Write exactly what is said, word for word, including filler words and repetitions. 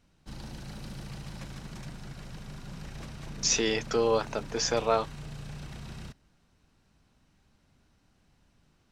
Sí, estuvo bastante cerrado.